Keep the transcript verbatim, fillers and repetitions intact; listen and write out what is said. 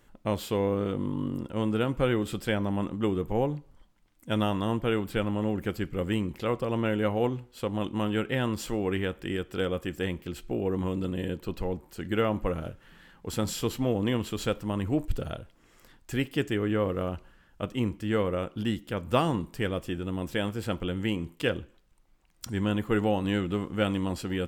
Alltså under en period så tränar man bloduppehåll. En annan period tränar man olika typer av vinklar åt alla möjliga håll. Så att man, man gör en svårighet i ett relativt enkelt spår om hunden är totalt grön på det här. Och sen så småningom så sätter man ihop det här. Tricket är att göra, att inte göra likadant hela tiden när man tränar till exempel en vinkel. Vi människor i vanlig djur, då vänjer man sig vid